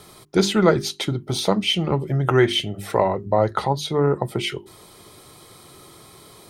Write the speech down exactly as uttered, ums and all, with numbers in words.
This relates to the presumption of immigration fraud by consular officials.